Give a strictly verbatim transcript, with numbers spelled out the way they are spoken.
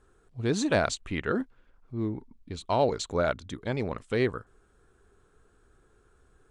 "What is it?" asked Peter, who is always glad to do anyone a favor.